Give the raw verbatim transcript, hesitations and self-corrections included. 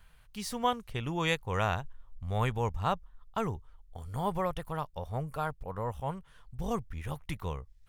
কিছুমান খেলুৱৈয়ে কৰা মইবৰ ভাব আৰু অনবৰতে কৰা অহংকাৰ প্ৰদৰ্শন বৰ বিৰক্তিকৰ